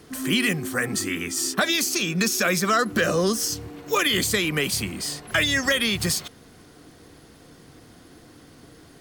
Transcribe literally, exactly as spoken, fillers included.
Feeding frenzies. Have you seen the size of our bills? What do you say, Macy's? Are you ready to...